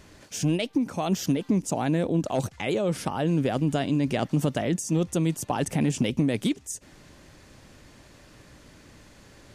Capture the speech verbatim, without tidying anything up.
Schneckenkorn, Schneckenzäune und auch Eierschalen werden da in den Gärten verteilt, nur damit es bald keine Schnecken mehr gibt.